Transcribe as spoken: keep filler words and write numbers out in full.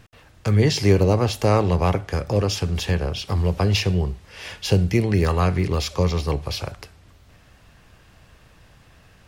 A més, li agradava estar en la barca hores senceres, amb la panxa amunt, sentint-li a l'avi les coses del passat.